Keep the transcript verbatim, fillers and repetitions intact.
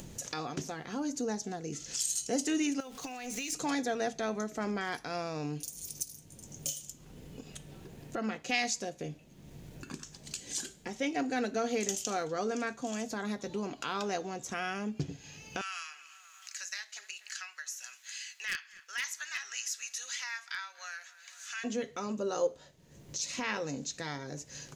Oh, I'm sorry. I always do last but not least. Let's do these little coins. These coins are left over from my um from my cash stuffing. I think I'm gonna go ahead and start rolling my coins so I don't have to do them all at one time. Um, because that can be cumbersome. Now, last but not least, we do have our one hundred envelope challenge, guys.